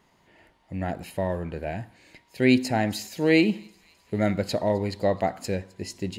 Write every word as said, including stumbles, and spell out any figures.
and write the four under there. three times three, remember to always go back to this digit